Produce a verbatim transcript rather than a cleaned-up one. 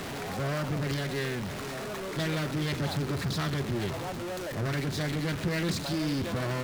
बहुत बढ़िया गेम, पहला दिए बच्चों को फंसा देती है हमारे के साथ लीडर पेरिस की। बहुत